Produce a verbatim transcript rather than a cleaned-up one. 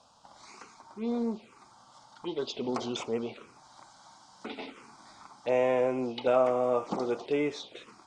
Mm, vegetable juice maybe. And uh, for the taste,